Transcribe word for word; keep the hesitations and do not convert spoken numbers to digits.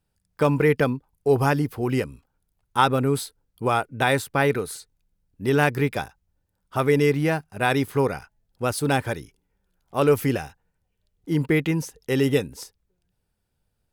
कम्ब्रेटम ओभालिफोलियम, आबनुस वा डायोस्पाइरोस निलाग्रिका, हबेनेरिया रारिफ्लोरा वा सुनाखरी, अलोफिला, इम्पेटिन्स एलिगेन्स।